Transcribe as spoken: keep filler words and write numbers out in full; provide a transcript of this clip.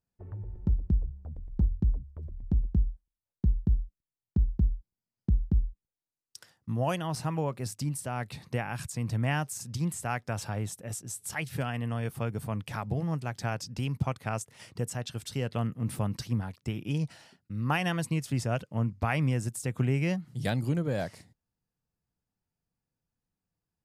Moin aus Hamburg, ist Dienstag, der achtzehnten März. Dienstag, das heißt, es ist Zeit für eine neue Folge von Carbon und Laktat, dem Podcast der Zeitschrift Triathlon und von trimark punkt de. Mein Name ist Nils Fließert und bei mir sitzt der Kollege Jan Grüneberg.